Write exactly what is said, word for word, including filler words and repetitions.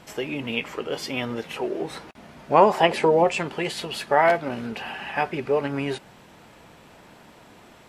that you need for this and the tools. Well, thanks for watching. Please subscribe and happy building music.